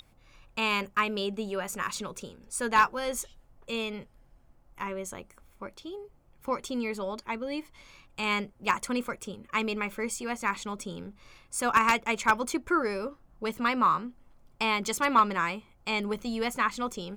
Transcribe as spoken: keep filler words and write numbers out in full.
and I made the U S national team. So that was in, I was like fourteen, fourteen years old, I believe. And yeah, twenty fourteen, I made my first U S national team. So I had I traveled to Peru with my mom, and just my mom and I, and with the U S national team.